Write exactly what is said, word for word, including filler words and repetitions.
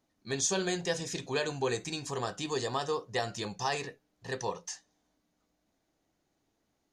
Mensualmente hace circular un boletín informativo llamado The Anti-Empire Report.